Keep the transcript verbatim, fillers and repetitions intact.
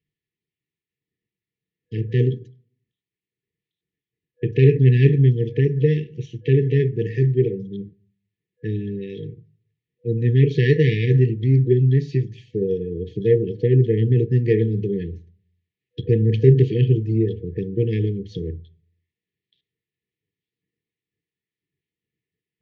التالت التالت من هجم مرتدة، بس التالت ده بنحبه لأنه آه نيمار ساعتها هيعادل بيه جون ميسي في في دوري الأبطال، يبقى هما الاتنين جايبين قد بعض، وكان مرتد في آخر دقيقة فكان جون عالمي بصراحة.